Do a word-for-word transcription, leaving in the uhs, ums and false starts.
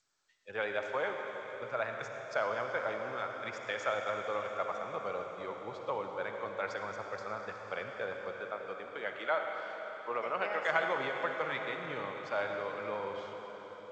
En realidad fue, o sea, la gente, o sea, obviamente hay una tristeza detrás de todo lo que está pasando, pero dio gusto volver a encontrarse con esas personas de frente después de tanto tiempo. Y aquí, la, por lo Es menos, que creo que es así algo es. bien puertorriqueño, o sea, lo- los,